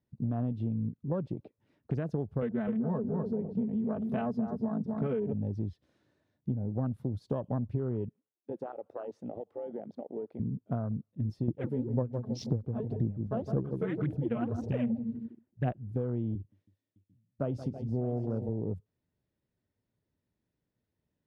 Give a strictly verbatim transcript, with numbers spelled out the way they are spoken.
managing logic, because that's all programming was. was like, you know, you write thousands of lines of code and there's this, you know, one full stop, one period that's out of place and the whole program's not working. Um, and so every logical step had to be in place. So it was very good for me to understand that very basic raw level of